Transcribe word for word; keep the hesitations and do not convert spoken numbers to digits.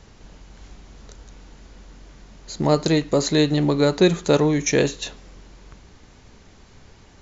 смотреть последний богатырь вторую часть